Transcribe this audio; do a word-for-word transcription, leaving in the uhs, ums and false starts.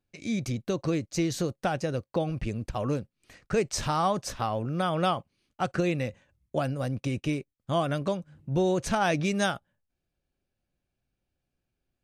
议题都可以接受大家的公平讨论，可以吵吵闹闹，啊，可以呢弯弯结结，哦，人讲无吵的囡仔，